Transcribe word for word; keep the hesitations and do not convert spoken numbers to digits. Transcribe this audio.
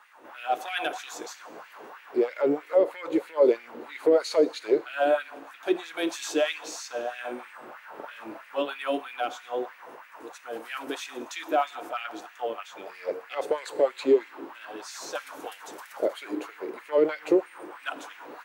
Uh, flying natural system. Yeah, and how far do you fly then? You fly at Saints, do you? Um, the pigeons have been to Saints, um, and well in the opening national, but uh, my ambition in two thousand five is the Pole National. Yeah. How far I spoke to you? Uh, it's seven forty. Absolutely terrific. You fly natural? Natural.